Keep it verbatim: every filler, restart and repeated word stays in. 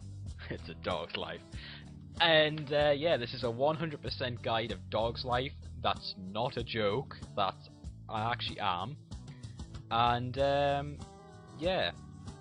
It's a dog's life. And uh, yeah, this is a one hundred percent guide of dog's life. That's not a joke. That I actually am. And um, yeah,